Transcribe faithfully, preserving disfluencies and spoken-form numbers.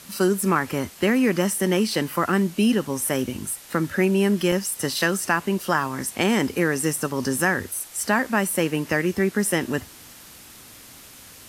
Foods Market. They're your destination for unbeatable savings. From premium gifts to show-stopping flowers and irresistible desserts. Start by saving thirty-three percent with